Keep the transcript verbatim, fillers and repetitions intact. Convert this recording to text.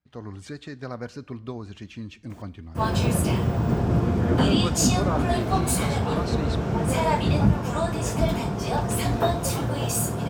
Capitolul zece, de la versetul douăzeci și cinci în continuare. 사람이 N 프로 디지털 단지역 삼 번 출구에 있습니다.